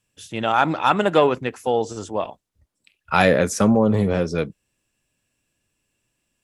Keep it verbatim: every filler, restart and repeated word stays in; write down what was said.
You know, I'm I'm going to go with Nick Foles as well. I, as someone who has a